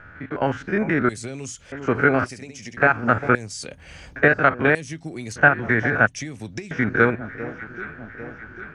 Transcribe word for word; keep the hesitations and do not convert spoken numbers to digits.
aos trinta e dois anos, sofreu um acidente de carro na França. Tetraplégico em estado vegetativo desde então.